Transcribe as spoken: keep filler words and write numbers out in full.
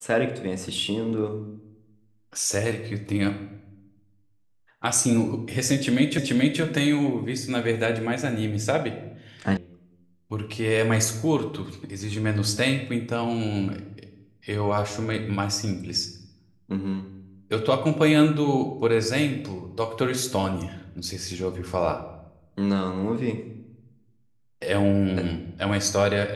Série que tu vem assistindo? Série que eu tenha. Assim, o- recentemente, recentemente eu tenho visto, na verdade, mais anime, sabe? Ah, Porque é mais curto, exige menos tempo, então eu acho me- mais simples. uhum. Eu tô acompanhando, por exemplo, doutor Stone. Não sei se já ouviu falar. Não, não ouvi. É É, um, é uma história.